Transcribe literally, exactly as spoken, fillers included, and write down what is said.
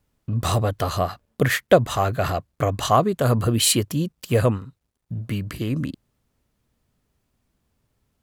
भवतः पृष्ठभागः प्रभावितः भविष्यतीत्यहं बिभेमि।